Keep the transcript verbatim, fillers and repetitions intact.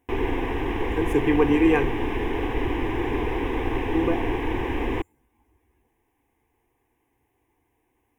หนังสือพิมพ์วันนี้หรือยังรู้ไหม